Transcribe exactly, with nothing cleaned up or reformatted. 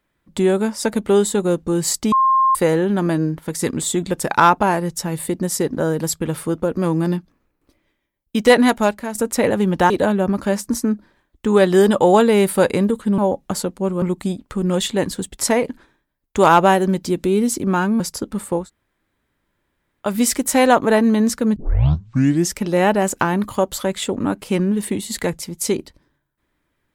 dyrker, så kan blodsukkeret både stige og falde, når man for eksempel cykler til arbejde, tager i fitnesscenteret eller spiller fodbold med ungerne. I den her podcast, der taler vi med dig, Peter Lommer Christensen. Du er ledende overlæge for endokrinologi, og så bruger du endokrinologi på Nordsjællands Hospital. Du har arbejdet med diabetes i mange års tid på forskning. Og vi skal tale om, hvordan mennesker med diabetes kan lære deres egen kropsreaktioner at kende ved fysisk aktivitet.